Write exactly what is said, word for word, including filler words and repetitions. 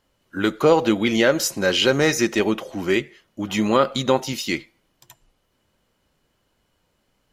Le corps de Williams n'a jamais été retrouvé, ou du moins identifié.